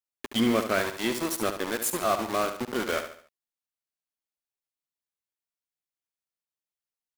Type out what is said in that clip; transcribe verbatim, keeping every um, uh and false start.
ging wahrscheinlich Jesus nach dem letzten Abendmahl zum Ölberg.